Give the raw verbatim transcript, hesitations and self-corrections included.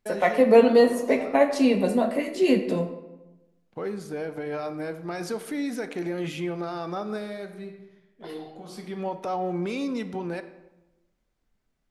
Você tá quebrando minhas expectativas, não acredito. Pois é, velho, a neve, mas eu fiz aquele anjinho na, na neve, eu consegui montar um mini boneco